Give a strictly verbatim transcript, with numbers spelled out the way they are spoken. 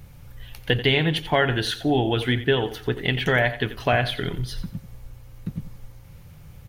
The damaged part of the school was rebuilt with interactive classrooms.